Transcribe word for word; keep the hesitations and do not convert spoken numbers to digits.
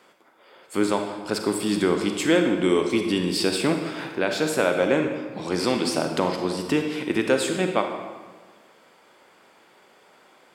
Faisant presque office de rituel ou de rite d'initiation, la chasse à la baleine, en raison de sa dangerosité, était assurée par